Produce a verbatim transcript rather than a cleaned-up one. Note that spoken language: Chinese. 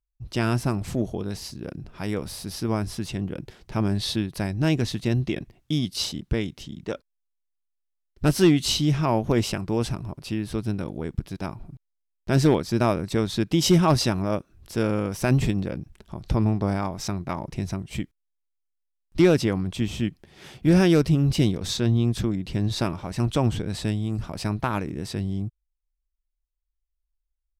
加上复活的死人，还有十四万四千人，他们是在那个时间点一起被提的。那至于七号会响多长，其实说真的我也不知道，但是我知道的就是第七号响了，这三群人通通都要上到天上去。第二节我们继续，约翰又听见有声音出于天上，好像众水的声音，好像大雷的声音。